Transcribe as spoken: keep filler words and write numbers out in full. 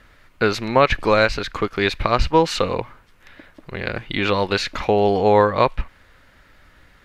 as much glass as quickly as possible, so I'm going to use all this coal ore up.